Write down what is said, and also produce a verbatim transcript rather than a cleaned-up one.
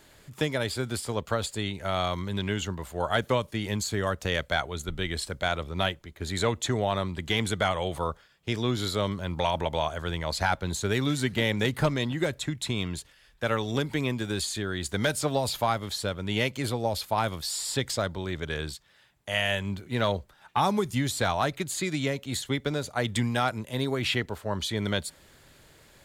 thinking, I said this to Lepresti um, in the newsroom before, I thought the Inciarte at-bat was the biggest at-bat of the night because he's oh two on him. The game's about over. He loses them and blah, blah, blah. Everything else happens. So they lose the game. They come in. You got two teams that are limping into this series. The Mets have lost five of seven. The Yankees have lost five of six, I believe it is. And, you know, I'm with you, Sal. I could see the Yankees sweeping this. I do not in any way, shape, or form seeing the Mets